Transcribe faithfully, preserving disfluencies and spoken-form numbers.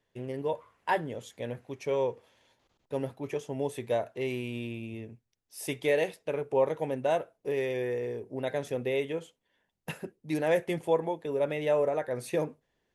Tengo años que no escucho, que no escucho su música. Y si quieres, te re- puedo recomendar eh, una canción de ellos. De una vez te informo que dura media hora la canción.